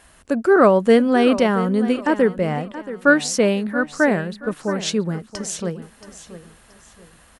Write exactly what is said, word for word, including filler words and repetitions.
The girl then lay down in the other bed, first saying her prayers before she went to sleep.